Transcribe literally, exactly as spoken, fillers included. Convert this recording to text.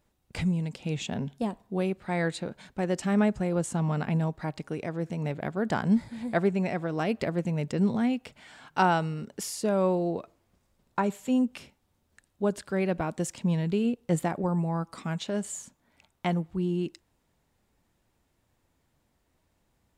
communication. Yeah. Way prior to, by the time I play with someone, I know practically everything they've ever done, everything they ever liked, everything they didn't like. Um, so I think what's great about this community is that we're more conscious and we